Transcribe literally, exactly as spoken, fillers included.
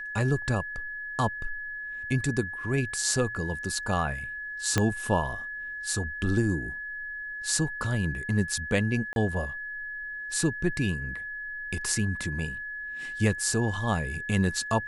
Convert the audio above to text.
I looked up, up, into the great circle of the sky, so far, so blue, so kind in its bending over, so pitying, it seemed to me, yet so high in its up